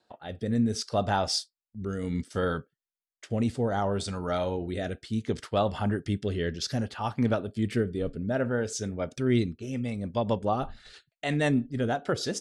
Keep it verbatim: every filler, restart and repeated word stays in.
I've been in this clubhouse room for twenty-four hours in a row. We had a peak of twelve hundred people here just kind of talking about the future of the open metaverse and Web three and gaming and blah, blah, blah. And then, you know, that persists.